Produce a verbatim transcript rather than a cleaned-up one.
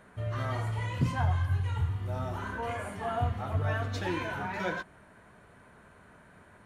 No. So. No. Or above, I'd rather change the country.